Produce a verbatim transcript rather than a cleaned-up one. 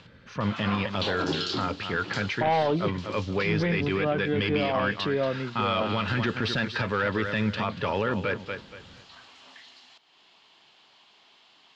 from any other uh, peer countries oh, of, of ways they do it that maybe aren't uh, one hundred percent cover everything top dollar, but